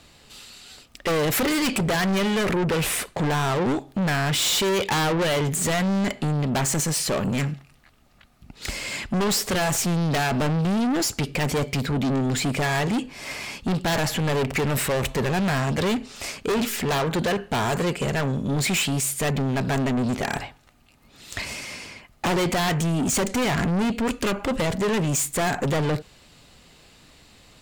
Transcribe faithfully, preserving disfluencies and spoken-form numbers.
Eh, Friedrich Daniel Rudolf Kuhlau nasce a Welzen in Bassa Sassonia. Mostra sin da bambino spiccate attitudini musicali, impara a suonare il pianoforte dalla madre e il flauto dal padre, che era un musicista di una banda militare. All'età di sette anni purtroppo perde la vista dallo